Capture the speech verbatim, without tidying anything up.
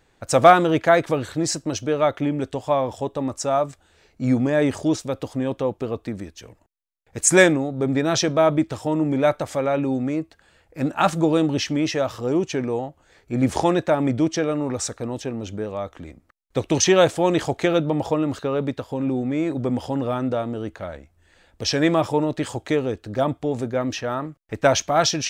הצבא האמריקאי כבר הכניס את משבר האקלים לתוך הערכות המצב, איומי הייחוס והתוכניות האופרטיביות שלו. אצלנו, במדינה שבה הביטחון הוא מילת הפעלה לאומית, אין אף גורם רשמי שהאחריות שלו היא לבחון את העמידות שלנו לסכנות של משבר האקלים. דוקטור שירה עפרון היא חוקרת במכון למחקרי ביטחון לאומי ובמכון ראנד האמריקאי. בשנים האחרונות היא חוקרת, גם פה וגם שם, את ההשפעה של